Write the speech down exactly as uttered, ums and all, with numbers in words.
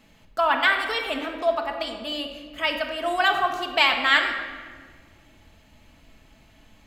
ก่อนหน้านี้ก็เห็นทำตัวปกติดีใครจะไปรู้แล้วเขาคิดแบบนั้น